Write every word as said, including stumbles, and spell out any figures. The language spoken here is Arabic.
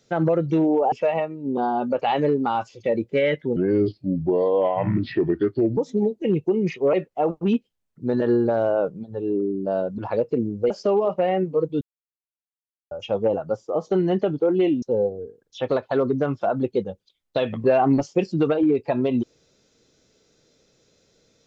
انا برضو فاهم، آه، بتعامل مع في شركات وناس وبعمل شبكات. هو بص ممكن يكون مش قريب قوي من ال من ال من الحاجات اللي زي، بس هو فاهم برضو شغاله. بس اصلا ان انت بتقول لي شكلك حلو جدا فقبل كده. طيب ده اما سافرت دبي كمل لي.